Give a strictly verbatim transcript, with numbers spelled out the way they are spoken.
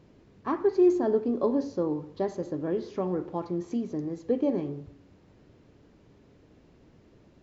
Equities are looking oversold just as a very strong reporting season is beginning